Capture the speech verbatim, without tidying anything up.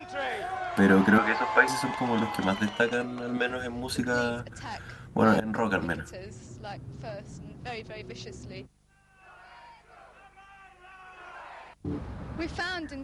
Pero creo que esos países son como los que más destacan, al menos en música, bueno, en rock al menos.